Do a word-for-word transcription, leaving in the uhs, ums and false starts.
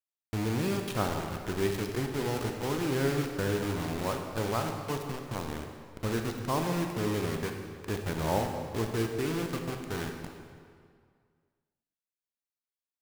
In the male child, activation is interrupted ordinarily fares among what the last postmortem, but it is commonly terminated, if at all, with the attainment of maturity.